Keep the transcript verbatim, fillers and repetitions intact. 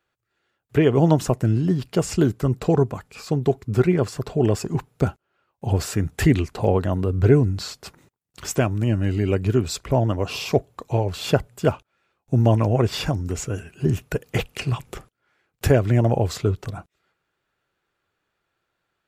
Bredvid honom satt en lika sliten torrback som dock drevs att hålla sig uppe av sin tilltagande brunst. Stämningen vid lilla grusplanen var tjock av kättja och Manoir kände sig lite äcklad. Tävlingarna var avslutade.